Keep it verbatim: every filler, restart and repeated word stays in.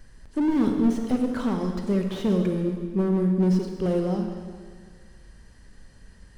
"The mountains ever call to their children," murmured Missus Blaylock.